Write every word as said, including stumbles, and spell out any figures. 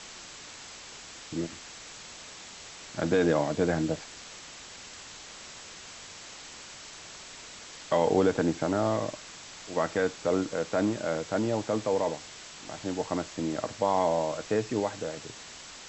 تمام. اعدادي او اعدادي هندسه. اه اولى تاني سنه، وبعد كده تل... تانية آه، تانية وتالتة ورابعه، عشان يبقوا خمس سنين، اربعه اساسي وواحده اعدادي.